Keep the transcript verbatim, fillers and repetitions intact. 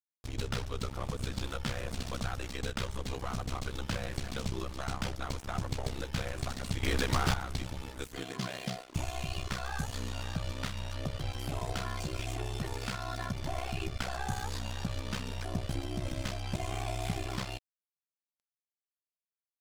The look of the conversation of past, but now they get a dose of around and pop in the past. The hood now, hope now it's styrofoam the glass. I can see it in my eyes, these niggas really mad.